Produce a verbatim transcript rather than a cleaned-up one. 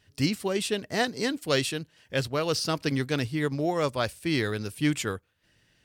deflation and inflation, as well as something you're going to hear more of, I fear, in the future.